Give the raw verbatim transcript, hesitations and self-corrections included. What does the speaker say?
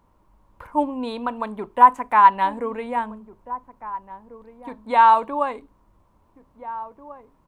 พรุ่งนี้มันวันหยุดราชการนะรู้หรือยังหยุดราชการนะรู้หรือยังหยุดยาวด้วยหยุดยาวด้วย